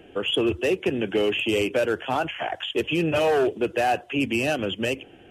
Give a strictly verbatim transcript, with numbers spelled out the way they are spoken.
or so that they can negotiate better contracts. If you know that that P B M is making